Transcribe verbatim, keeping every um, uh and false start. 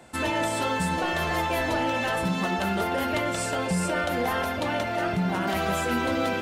Besos para que vuelvas, mandándote besos a la puerta para que se